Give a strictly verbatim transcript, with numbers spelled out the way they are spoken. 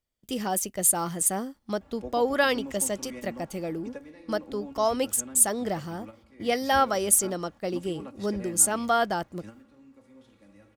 ಐತಿಹಾಸಿಕ ಸಾಹಸ ಮತ್ತು ಪೌರಾಣಿಕ ಸಚಿತ್ರ ಕಥೆಗಳು ಮತ್ತು ಕಾಮಿಕ್ಸ್ ಸಂಗ್ರಹ ಎಲ್ಲಾ ವಯಸ್ಸಿನ ಮಕ್ಕಳಿಗೆ ಒಂದು ಸಂವಾದಾತ್ಮಕ